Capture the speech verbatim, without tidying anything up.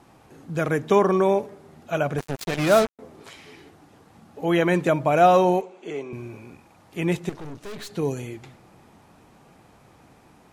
de retorno a la presencialidad, obviamente amparado en, en este contexto de